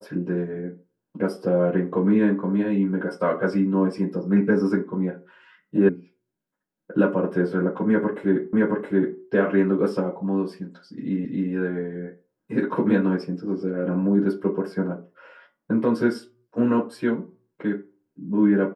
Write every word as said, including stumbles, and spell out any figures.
el de gastar en comida, en comida, y me gastaba casi novecientos mil pesos en comida. Y el- la parte de eso de la comida, porque, comida porque de arriendo gastaba como doscientos y, y de, y de comida novecientos, o sea, era muy desproporcional. Entonces, una opción que hubiera